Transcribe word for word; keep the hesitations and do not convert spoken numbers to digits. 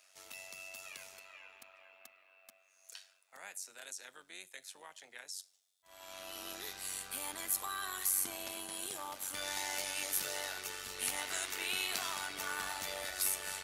Alright, so that is Everbee. Thanks for watching, guys. And it's why I sing your praise will ever be on my